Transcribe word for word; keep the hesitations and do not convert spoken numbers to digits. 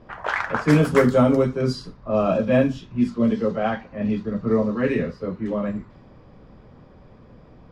As soon as we're done with this uh, event, he's going to go back and he's going to put it on the radio. So if you want to